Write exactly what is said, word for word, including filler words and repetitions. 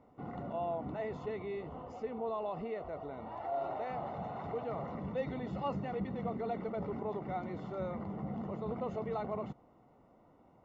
a nehézségi színvonala hihetetlen. De ugyan, végül is azt nyeri mindig, aki a legtöbbet tud produkálni, és most az utolsó világban